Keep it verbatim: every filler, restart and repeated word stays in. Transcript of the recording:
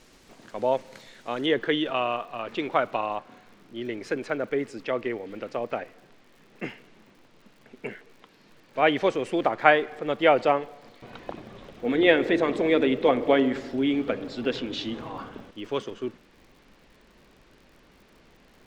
好不好？啊，你也可以啊啊，尽快把你领圣餐的杯子交给我们的招待。把以弗所书打开，翻到第二章，我们念非常重要的一段关于福音本质的信息啊，以弗所书。